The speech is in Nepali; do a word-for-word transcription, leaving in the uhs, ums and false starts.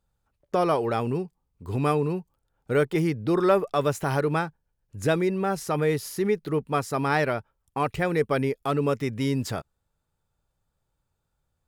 तल उडाउनु, घुमाउनु र केही दुर्लभ अवस्थाहरूमा जमिनमा समय सीमित रूपमा समाएर अँठ्याउने पनि अनुमति दिइन्छ।